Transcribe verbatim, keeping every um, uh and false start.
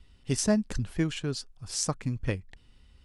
He sent Confucius a sucking pig.